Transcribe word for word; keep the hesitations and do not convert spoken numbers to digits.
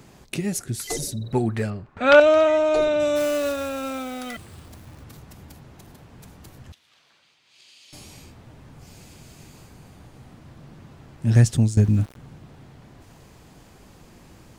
Qu'est-ce que c'est ce bordel? Ah Restons zen.